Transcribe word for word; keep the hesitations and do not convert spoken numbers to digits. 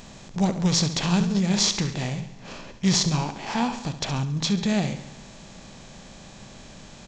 What was a ton yesterday is not half a ton today.